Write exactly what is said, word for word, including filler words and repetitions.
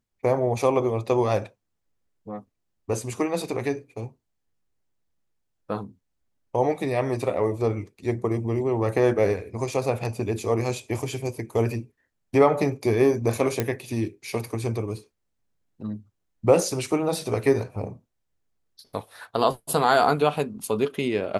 فاهم، وما شاء الله بمرتبه عالي. آه، بس مش كل الناس هتبقى كده، فاهم. فاهم. هو ممكن يا عم يترقى ويفضل يكبر يكبر يكبر، وبعد كده يبقى يخش مثلا في حته الاتش ار، يخش في حته الكواليتي. دي بقى ممكن ت- ايه تدخله شركات كتير، مش شرط كول سنتر بس. مم. بس مش كل الناس هتبقى كده، فاهم. صح. انا اصلا عا- عندي واحد صديقي